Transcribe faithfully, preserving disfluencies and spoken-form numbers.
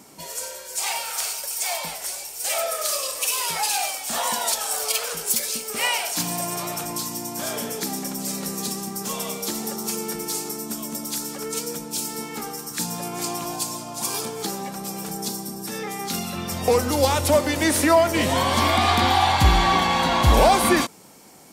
Olúwa tóbi ní Síónì. Ó sì